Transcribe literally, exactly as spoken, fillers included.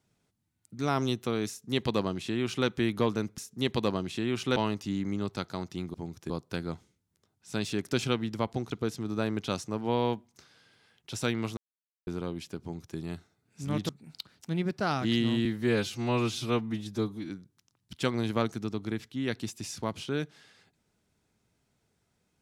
Dla mnie to jest, nie podoba mi się. Już lepiej Golden, nie podoba mi się. Już lepiej point i minuta countingu punkty od tego. W sensie ktoś robi dwa punkty, powiedzmy dodajmy czas, no bo czasami można zrobić te punkty, nie? No, to, no niby tak. I no. wiesz, możesz robić, do, ciągnąć walkę do dogrywki, jak jesteś słabszy.